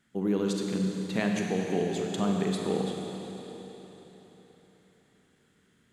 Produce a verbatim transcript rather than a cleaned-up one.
realistic and tangible goals or time-based goals.